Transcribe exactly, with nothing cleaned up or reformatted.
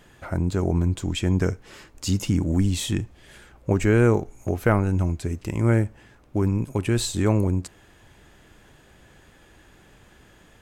含着我们祖先的集体无意识。我觉得我非常认同这一点，因为文，我觉得使用文字